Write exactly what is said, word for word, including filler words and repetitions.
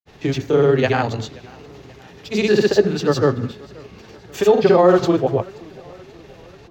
to thirty gallons. Jesus said to the servants, fill jars with water.